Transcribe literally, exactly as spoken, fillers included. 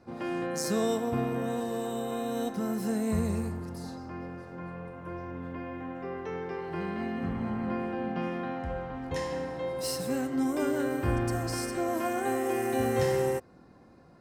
so bewegt. Ich will nur